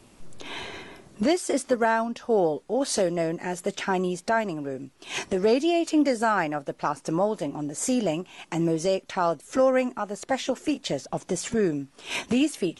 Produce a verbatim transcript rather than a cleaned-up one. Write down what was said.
This is the round hall, also known as the Chinese dining room. The radiating design of the plaster moulding on the ceiling and mosaic tiled flooring are the special features of this room. These features